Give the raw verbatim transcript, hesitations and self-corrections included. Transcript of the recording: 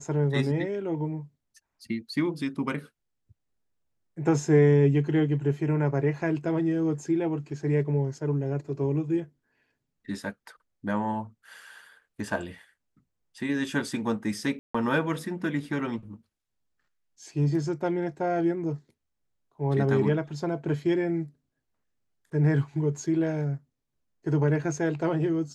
¿Casarme Sí, con sí, sí, él o cómo? sí, sí, vos, sí, es tu pareja. Entonces yo creo que prefiero una pareja del tamaño de Godzilla porque sería como besar un lagarto todos los días. Exacto. Veamos qué sale. Sí, de hecho el cincuenta y seis coma nueve por ciento eligió lo mismo. Sí, sí, eso también estaba viendo. Como Sí, la está mayoría de las cool. personas prefieren tener un Godzilla, que tu pareja sea del tamaño de Godzilla.